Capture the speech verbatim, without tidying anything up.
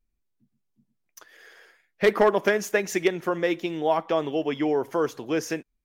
Hey, Cardinal fans, thanks again for making Locked On Louisville your first listen